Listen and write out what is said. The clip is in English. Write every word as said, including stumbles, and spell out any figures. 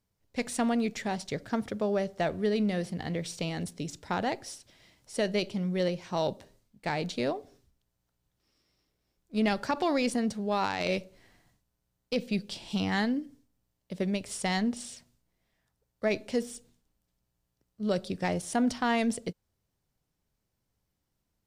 Pick someone you trust, you're comfortable with, that really knows and understands these products so they can really help guide you. You know, a couple reasons why, if you can, if it makes sense, right? Because look, you guys, sometimes it